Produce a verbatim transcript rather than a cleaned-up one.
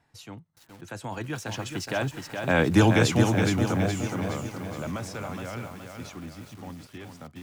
de façon à réduire sa charge fiscale. Euh, dérogation, euh, dérogation, dérogation, dérogation, dérogation, la masse salariale et sur les équipements industriels, c'est un pays